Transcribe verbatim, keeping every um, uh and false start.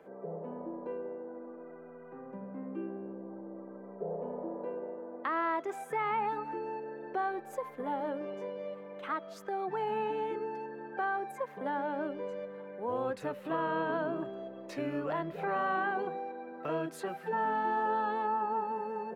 Add a sail, boats afloat. Catch the wind, boats afloat. Water flow to and fro, boats afloat.